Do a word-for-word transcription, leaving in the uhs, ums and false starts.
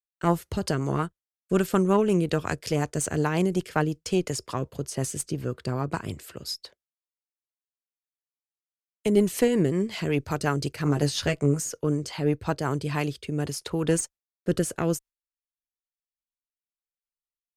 Auf Pottermore wurde von Rowling jedoch erklärt, dass alleine die Qualität des Brauprozesses die Wirkdauer beeinflusst. In den Filmen Harry Potter und die Kammer des Schreckens und Harry Potter und die Heiligtümer des Todes wird es aus